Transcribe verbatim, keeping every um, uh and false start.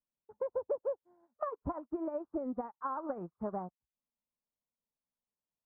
My calculations are always correct.